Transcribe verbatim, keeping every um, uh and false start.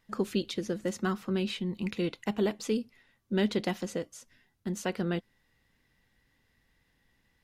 Clinical features of this malformation include epilepsy, motor deficits, and psychomotor.